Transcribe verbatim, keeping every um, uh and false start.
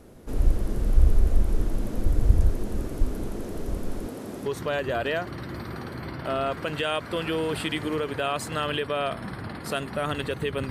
ਉਸ ਪਾਇਆ ਜਾ ਰਿਹਾ। ਪੰਜਾਬ ਤੋਂ ਜੋ ਸ਼੍ਰੀ ਗੁਰੂ ਰਵਿਦਾਸ ਨਾਮ ਲੇਵਾ ਸੰਗਤਾਂ ਹਨ, ਜਥੇਬੰਦੀ